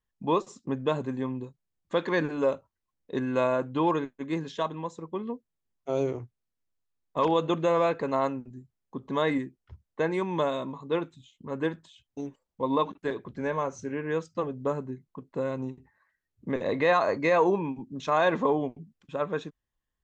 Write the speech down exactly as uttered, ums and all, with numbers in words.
بص متبهدل اليوم ده. فاكر ال- ال- الدور اللي جه للشعب المصري كله؟ ايوه. هو الدور ده بقى كان عندي، كنت ميت. تاني يوم ما ما حضرتش ما قدرتش. مم. والله كنت كنت نايم على السرير يا اسطى متبهدل، كنت يعني م- جاي جاي اقوم، مش عارف اقوم، مش عارف اشيل